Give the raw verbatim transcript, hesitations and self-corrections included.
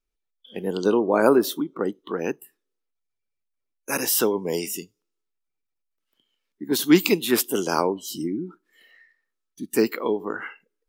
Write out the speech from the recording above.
And in a little while, as we break bread, that is so amazing. Because we can just allow you to take over